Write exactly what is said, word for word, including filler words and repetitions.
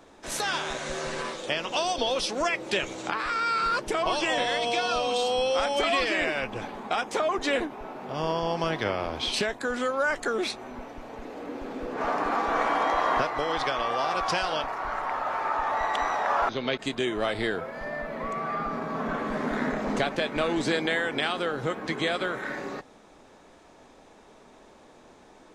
And almost wrecked him. Ah, I told Uh-oh. you. There he goes. I told he did. you. I told you. Oh, my gosh. Checkers are wreckers. That boy's got a lot of talent. This will make you do right here. Got that nose in there. Now they're hooked together.